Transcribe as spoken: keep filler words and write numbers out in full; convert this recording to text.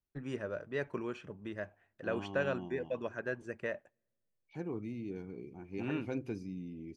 بيها بقى، بياكل ويشرب بيها، لو اشتغل اه، بيقبض وحدات ذكاء. حلوه دي. آه، يعني هي حاجه امم فانتزي